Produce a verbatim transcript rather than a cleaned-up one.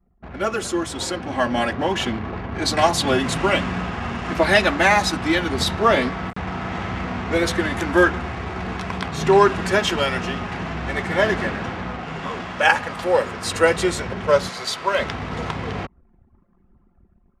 Another source of simple harmonic motion is an oscillating spring. If I hang a mass at the end of the spring, then it's going to convert stored potential energy into kinetic energy. Back and forth. It stretches and compresses the spring.